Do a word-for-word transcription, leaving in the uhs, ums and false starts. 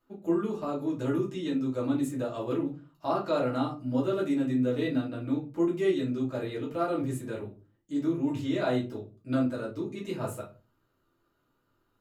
ಕುಳ್ಳು ಹಾಗೂ ಧಡೂತಿ ಎಂದು ಗಮನಿಸಿದ ಅವರು ಆ ಕಾರಣ ಮೊದಲ ದಿನದಿಂದಲೇ ನನ್ನನ್ನು ಪುಡ್ಗೆ ಎಂದು ಕರೆಯಲು ಪ್ರಾರಂಭಿಸಿದರು. ಇದು ರೂಢಿಯೇ ಆಯಿತು. ನಂತರದ್ದು ಇತಿಹಾಸ.